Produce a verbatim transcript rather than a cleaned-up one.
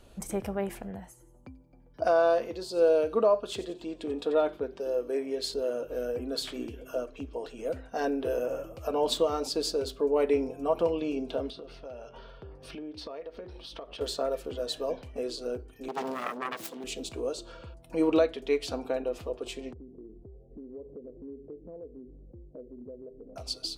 to take away from this? Uh, it is a good opportunity to interact with the various uh, uh, industry uh, people here, and uh, and also ANSYS is providing not only in terms of uh, fluid side of it, structure side of it as well, is uh, giving a lot of solutions to us. We would like to take some kind of opportunity to see what kind of new technology has been developed in ANSYS.